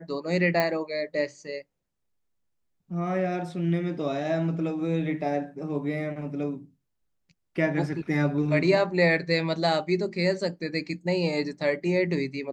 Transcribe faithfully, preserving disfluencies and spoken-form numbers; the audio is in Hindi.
दोनों ही रिटायर हो गए टेस्ट से। हाँ यार, सुनने में तो आया है, मतलब रिटायर हो गए हैं, मतलब क्या कर वो सकते हैं अब। बढ़िया प्लेयर थे, मतलब अभी तो खेल सकते थे, कितनी एज थर्टी एट हुई थी